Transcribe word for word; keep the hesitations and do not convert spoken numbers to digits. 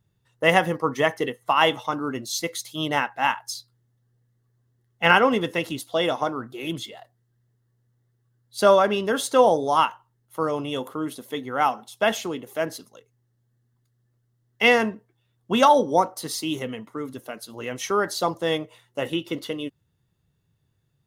They have him projected at five hundred sixteen at-bats. And I don't even think he's played one hundred games yet. So, I mean, there's still a lot for Oneil Cruz to figure out, especially defensively. And we all want to see him improve defensively. I'm sure it's something that he continues